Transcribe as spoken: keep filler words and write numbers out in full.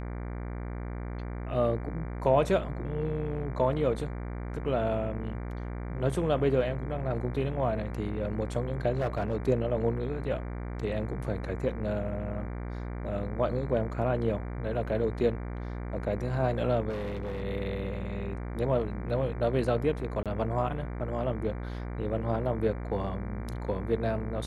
Ờ, cũng có chứ ạ, cũng có nhiều chứ. Tức là nói chung là bây giờ em cũng đang làm công ty nước ngoài này thì ờ, một trong những cái rào cản đầu tiên đó là ngôn ngữ chị ạ. Thì em cũng phải cải thiện ờ, ờ, ngoại ngữ của em khá là nhiều. Đấy là cái đầu tiên. Và cái thứ hai nữa là về về nếu mà nếu mà nói về giao tiếp thì còn là văn hóa nữa, văn hóa làm việc. Thì văn hóa làm việc của của Việt Nam nó